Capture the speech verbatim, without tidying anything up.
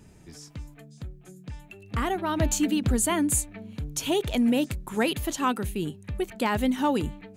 Adorama T V presents Take and Make Great Photography with Gavin Hoey.